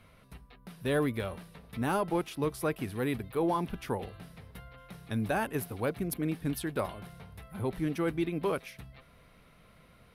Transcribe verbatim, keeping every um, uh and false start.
There we go. Now Butch looks like he's ready to go on patrol. And that is the Webkinz Mini Pincer dog. I hope you enjoyed meeting Butch.